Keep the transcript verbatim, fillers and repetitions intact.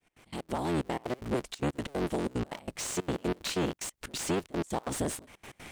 had volume added with Jupiter and Voluma X C in cheeks perceived themselves as